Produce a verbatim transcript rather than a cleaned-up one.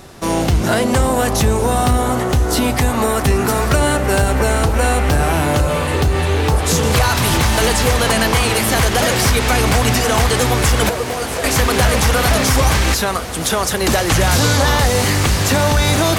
I know what you want. 지금 모든 건 blah blah blah blah blah. 숨가비 날려지 오늘의 난 내일의 사다 달려붙이게 빨간 불이 들어오는데도 멈추는 법을 몰라. 백세번 달린 줄 알았던 추억처럼 좀 천천히 달리자. Tonight 저 위로